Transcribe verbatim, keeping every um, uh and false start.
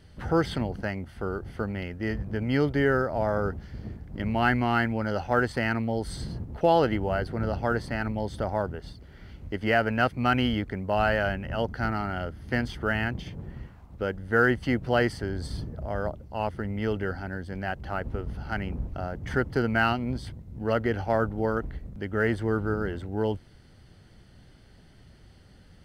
personal thing for, for me. The, the mule deer are, in my mind, one of the hardest animals, quality-wise, one of the hardest animals to harvest. If you have enough money, you can buy an elk hunt on a fenced ranch, but very few places are offering mule deer hunters in that type of hunting. Uh, trip to the mountains, rugged, hard work. The Grays River is world